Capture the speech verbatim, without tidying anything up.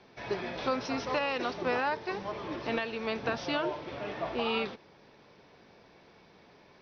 Consiste en hospedaje, en alimentación y